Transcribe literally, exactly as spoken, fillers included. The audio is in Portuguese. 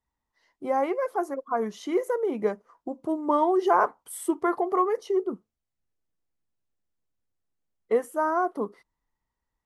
E aí vai fazer o raio-x, amiga, o pulmão já super comprometido. Exato.